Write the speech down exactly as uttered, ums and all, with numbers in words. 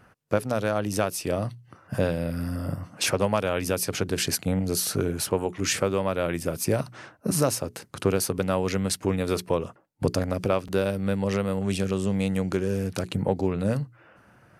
pewna realizacja, e, świadoma realizacja przede wszystkim, słowo klucz świadoma realizacja zasad, które sobie nałożymy wspólnie w zespole. Bo tak naprawdę my możemy mówić o rozumieniu gry takim ogólnym,